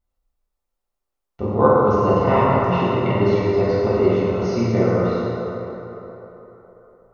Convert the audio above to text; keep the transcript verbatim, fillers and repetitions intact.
The work was an attack on the shipping industry's exploitation of seafarers.